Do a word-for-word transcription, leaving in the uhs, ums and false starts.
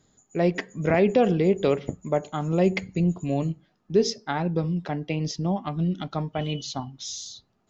Like "Brighter Later", but unlike "Pink Moon", this album contains no unaccompanied songs.